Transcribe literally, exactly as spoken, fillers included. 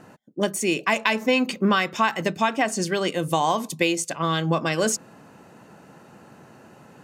let's see. I, I think my po- the podcast has really evolved based on what my listeners